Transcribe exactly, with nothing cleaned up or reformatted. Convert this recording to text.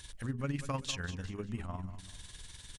Everybody felt sure that he would be home.